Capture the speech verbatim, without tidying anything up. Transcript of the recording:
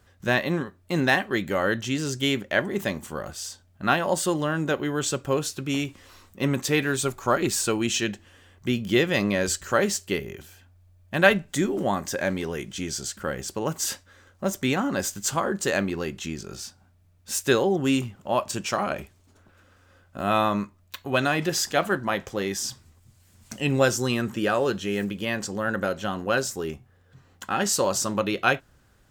that in in that regard, Jesus gave everything for us. And I also learned that we were supposed to be imitators of Christ, so we should be giving as Christ gave. And I do want to emulate Jesus Christ, but let's let's be honest, it's hard to emulate Jesus. Still, we ought to try. Um, when I discovered my place in Wesleyan theology and began to learn about John Wesley, I saw somebody I